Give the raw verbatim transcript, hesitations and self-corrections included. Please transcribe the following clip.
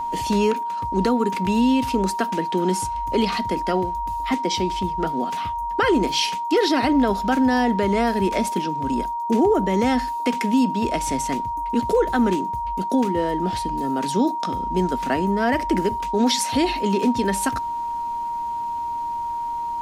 كثير ودور كبير في مستقبل تونس اللي حتى التو حتى شيء فيه ما هو واضح. ما عليناش، يرجع علمنا وخبرنا البلاغ رئاسة الجمهورية، وهو بلاغ تكذيبي أساساً. يقول أمرين، يقول المحسن مرزوق بن ظفرين راك تكذب ومش صحيح اللي أنت نسقت